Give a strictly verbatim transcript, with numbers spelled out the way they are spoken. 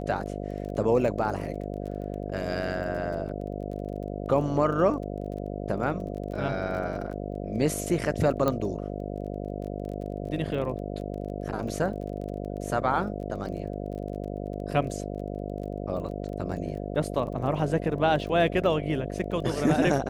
بتاعتي. طب اقول لك بقى على حاجه، آه كم مره تمام آه ميسي خد فيها البالون دور؟ اديني خيارات. خمسة، سبعة، تمانية. خمسة. غلط، تمانية. يا اسطى انا هروح اذاكر بقى شويه كده واجي لك سكه ودغري. انا عرفت